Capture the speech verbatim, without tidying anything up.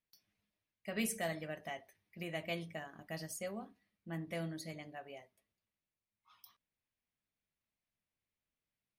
Que visca la llibertat! —crida aquell que, a casa seua, manté un ocell engabiat.